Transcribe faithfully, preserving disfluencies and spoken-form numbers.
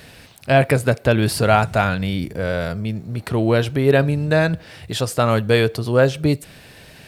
elkezdett először átállni uh, micro u es bé-re minden, és aztán, ahogy bejött az u es bé,